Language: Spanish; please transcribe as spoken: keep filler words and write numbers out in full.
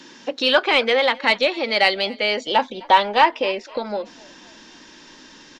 Aquí lo que venden en la calle generalmente es la fritanga, que es como